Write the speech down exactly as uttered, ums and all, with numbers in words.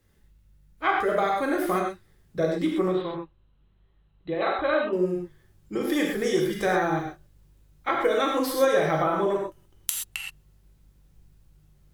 Apre baako ne fa da didipono so. Deɛ yɛapɛ mu no mfimfini yɛ fitaa. Apre n'ahosuo yɛ ahabammono.